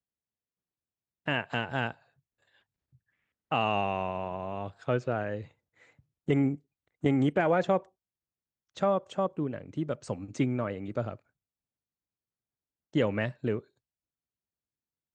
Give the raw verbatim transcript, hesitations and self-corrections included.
อ่าอ่าอ่าอ๋อเข้าใจอย่างอย่างนี้แปลว่าชอบชอบชอบดูหนังที่แบบสมจริงหน่อยอย่างนี้ป่ะครับเกี่ยวไหมหรือ